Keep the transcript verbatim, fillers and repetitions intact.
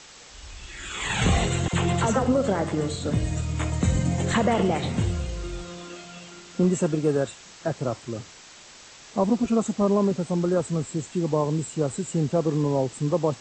Azadlıq Radiosu. Xəbərlər. İndi isə bir qədər ətraflı. Avropa Şurası Parlament Assambleyasının seçki bağlı missiyası sentyabrın on altısında